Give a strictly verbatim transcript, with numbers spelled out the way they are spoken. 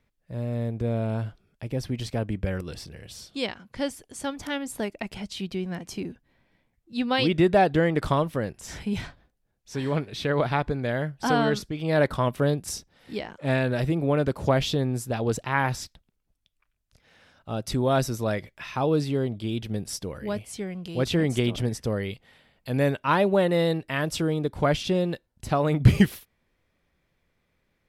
And uh, I guess we just got to be better listeners. Yeah, because sometimes like I catch you doing that too. You might. We did that during the conference. Yeah. So you want to share what happened there? So um, we were speaking at a conference. Yeah. And I think one of the questions that was asked uh, to us is like, how is your engagement story? What's your engagement What's your engagement story? story? And then I went in answering the question, telling bef-